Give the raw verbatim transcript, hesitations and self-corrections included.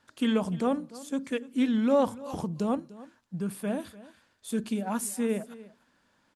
qu'il leur donne ce qu'il leur ordonne de faire, ce qui est assez